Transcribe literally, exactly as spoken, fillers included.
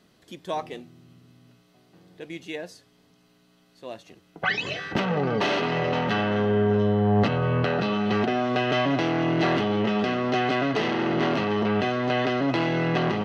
Keep talking. W G S, Celestion.